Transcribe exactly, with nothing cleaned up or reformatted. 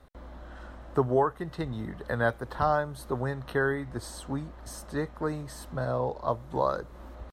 The war continued, and at the times the wind carried the sweet, sickly smell of blood.